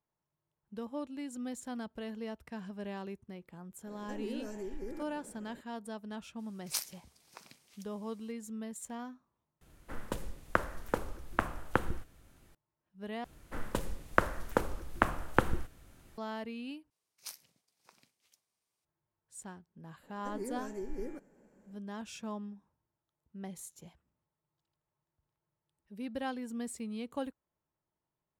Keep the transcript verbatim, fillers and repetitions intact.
Dohodli sme sa na prehliadkach v realitnej kancelárii, ktorá sa nachádza v našom meste. Dohodli sme sa v realitárii sa nachádza v našom meste. Vybrali sme si niekoľko